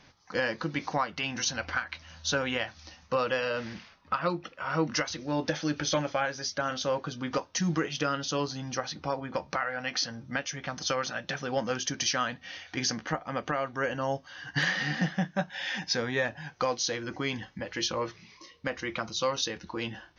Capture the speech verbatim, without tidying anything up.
uh, could be quite dangerous in a pack. So yeah, but um, I hope I hope Jurassic World definitely personifies this dinosaur, because we've got two British dinosaurs in Jurassic Park. We've got Baryonyx and Metriacanthosaurus, and I definitely want those two to shine, because I'm a, pr I'm a proud Brit and all. So yeah, God save the Queen. Metrisaurus, Metriacanthosaurus save the Queen.